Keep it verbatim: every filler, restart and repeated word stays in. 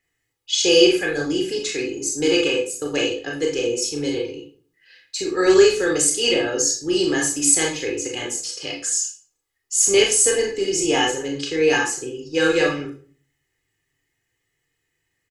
Shade from the leafy trees mitigates the weight of the day's humidity. Too early for mosquitoes, we must be sentries against ticks. Sniffs of enthusiasm and curiosity yo-yo him